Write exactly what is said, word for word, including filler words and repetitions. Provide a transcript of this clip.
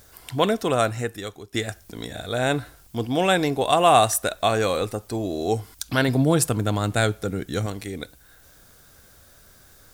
Moni tulee aina heti joku tietty mieleen, mutta mulle ei niinku ala-asteajoilta tuu. Mä en niinku muista, mitä mä oon täyttänyt johonkin